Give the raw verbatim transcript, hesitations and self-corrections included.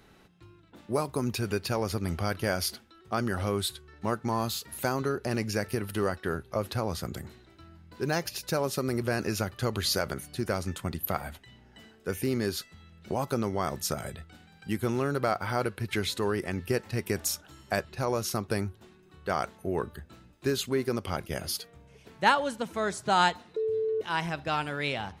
Welcome to the Tell Us Something podcast. I'm your host, Mark Moss, founder and executive director of Tell Us Something. The next Tell Us Something event is October seventh, twenty twenty-five. The theme is Walk on the Wild Side. You can learn about how to pitch your story and get tickets at tell us something dot org. This week on the podcast. That was the first thought, I have gonorrhea.